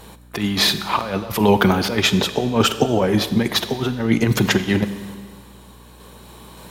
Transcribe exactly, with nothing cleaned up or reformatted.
these higher level organizations, almost always mixed ordinary infantry units.